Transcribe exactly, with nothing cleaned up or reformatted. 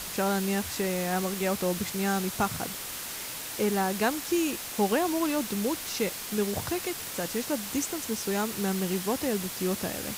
אפשר להניח שהיה מרגיע אותו בשנייה מפחד. אלא גם כי הורה אמור להיות דמות שמרוחקת קצת, שיש לה דיסטנס מסוים מהמריבות הילדותיות האלה.